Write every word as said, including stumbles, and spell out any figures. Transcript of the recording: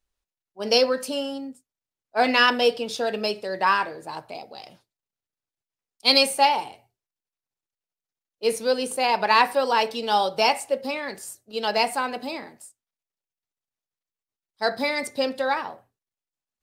when they were teens are not making sure to make their daughters out that way. And it's sad. It's really sad. But I feel like, you know, that's the parents. You know, that's on the parents. Her parents pimped her out.